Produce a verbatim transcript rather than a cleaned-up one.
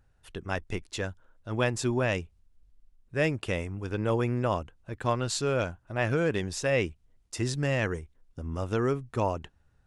laughed at my picture, and went away. Then came, with a knowing nod, a connoisseur, and I heard him say, "'Tis Mary, the Mother of God."